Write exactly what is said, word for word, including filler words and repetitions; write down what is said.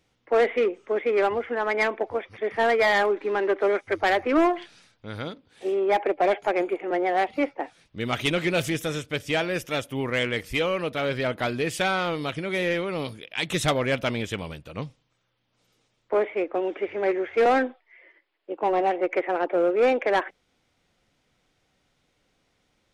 Pues sí, pues sí, llevamos una mañana un poco estresada, ya ultimando todos los preparativos. Ajá. Y ya preparados para que empiecen mañana las fiestas. Me imagino que unas fiestas especiales tras tu reelección, otra vez de alcaldesa, me imagino que, bueno, hay que saborear también ese momento, ¿no? Pues sí, con muchísima ilusión y con ganas de que salga todo bien, que la